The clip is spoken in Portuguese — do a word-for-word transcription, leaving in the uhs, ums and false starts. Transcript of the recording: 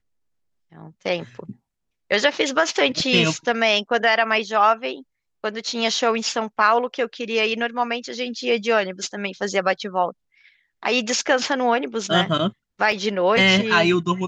É um tempo. Eu já fiz bastante isso Tempo. também, quando eu era mais jovem, quando tinha show em São Paulo que eu queria ir, normalmente a gente ia de ônibus também, fazia bate e volta. Aí descansa no ônibus, né? Aham. Vai de É, noite. aí eu durmo,